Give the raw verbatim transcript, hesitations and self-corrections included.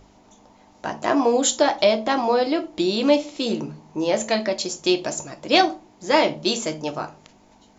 Потому что это мой любимый фильм. Несколько частей посмотрел, завис от него.